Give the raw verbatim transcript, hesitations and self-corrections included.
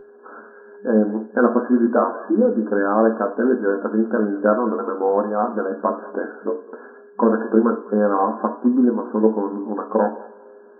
Eh, è la possibilità sia di creare cartelle direttamente all'interno della memoria dell'iPad stesso, cosa che prima era fattibile ma solo con una Chrome,